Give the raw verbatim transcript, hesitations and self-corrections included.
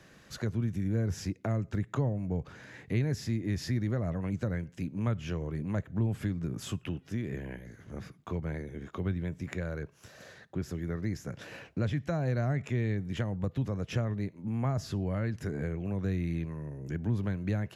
scaturiti diversi altri combo e in essi eh, si rivelarono i talenti maggiori. Mike Bloomfield su tutti, eh, come, come dimenticare questo chitarrista. La città era anche, diciamo, battuta da Charlie Musselwhite, eh, uno dei, dei bluesman bianchi